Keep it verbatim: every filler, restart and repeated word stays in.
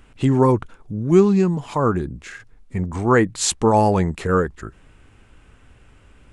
He wrote William Hardage in great sprawling character.